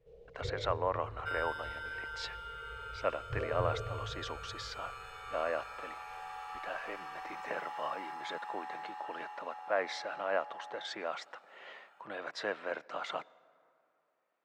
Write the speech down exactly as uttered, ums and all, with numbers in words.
Esa loron reunojen ylitse, sadatteli alastalo sisuksissaan ja ajatteli, mitä hemmetin tervaa ihmiset kuitenkin kuljettavat päissään ajatusten sijasta, kun eivät sen vertaa saa